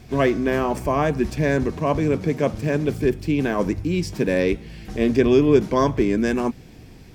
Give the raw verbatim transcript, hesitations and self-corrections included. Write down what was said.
right now, five to ten, but probably going to pick up ten to fifteen out of the east today and get a little bit bumpy. And then on